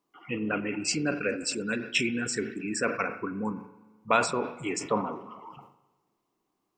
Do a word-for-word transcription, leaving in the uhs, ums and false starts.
En la medicina tradicional china se utiliza para pulmón, bazo y estómago.